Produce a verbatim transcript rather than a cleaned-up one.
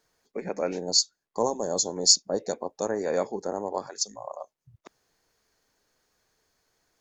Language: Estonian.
Põhja-Tallinnas Kalamaja asumis Väike-Patarei ja Jahu tänava vahelisel maa-alal.